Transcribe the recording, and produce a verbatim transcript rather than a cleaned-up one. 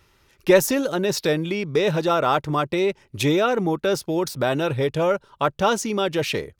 કેસિલ અને સ્ટેનલી બે હજાર આઠ માટે જે આર મોટરસ્પોર્ટ્સ બેનર હેઠળ અઠ્ઠાસીમાં જશે.